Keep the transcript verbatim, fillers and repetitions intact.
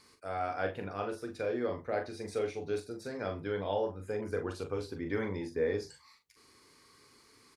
Uh, I can honestly tell you, I'm practicing social distancing. I'm doing all of the things that we're supposed to be doing these days.